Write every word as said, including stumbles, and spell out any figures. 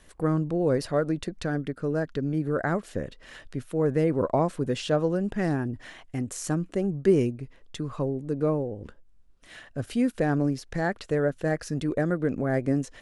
Grown boys hardly took time to collect a meager outfit before they were off with a shovel and pan and something big to hold the gold. A few families packed their effects into emigrant wagons